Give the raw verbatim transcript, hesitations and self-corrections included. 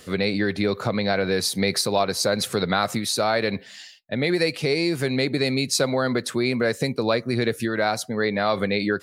of an eight-year deal coming out of this makes a lot of sense for the Matthews side. And and maybe they cave and maybe they meet somewhere in between. But I think the likelihood, if you were to ask me right now, of an eight-year